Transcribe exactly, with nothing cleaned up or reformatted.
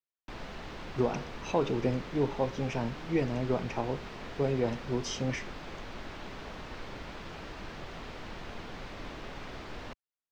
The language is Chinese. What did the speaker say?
阮，号九真，又号金山，越南阮朝官员，如清史。